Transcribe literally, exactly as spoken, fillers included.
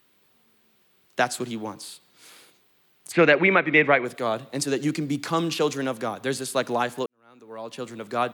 That's what he wants. So that we might be made right with God and so that you can become children of God. There's this like lie floating around that we're all children of God.